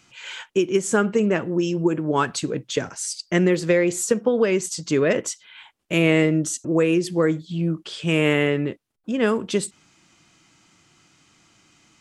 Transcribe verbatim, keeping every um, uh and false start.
it is something that we would want to adjust. And there's very simple ways to do it and ways where you can, you know, just